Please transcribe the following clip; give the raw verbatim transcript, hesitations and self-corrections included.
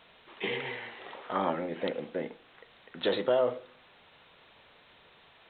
Oh, let me think, let me think. Jesse Powell?